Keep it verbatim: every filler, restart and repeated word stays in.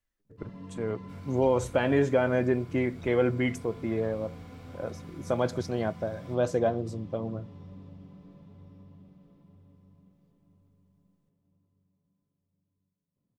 वो स्पेनिश गाने जिनकी केवल बीट्स होती है और समझ कुछ नहीं आता है, वैसे गाने सुनता हूँ मैं।